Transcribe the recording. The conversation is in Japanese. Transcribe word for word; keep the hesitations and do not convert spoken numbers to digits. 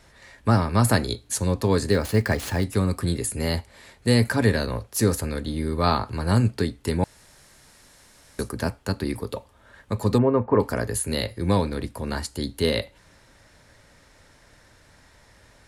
まあまさにその当時では世界最強の国ですね。で、彼らの強さの理由は、まあなんと言っても、だったということ。まあ、子供の頃からですね、馬を乗りこなしていて、